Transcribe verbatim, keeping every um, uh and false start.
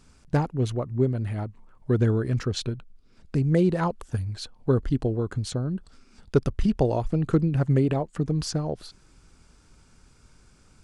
That was what women had where they were interested. They made out things where people were concerned that the people often couldn't have made out for themselves.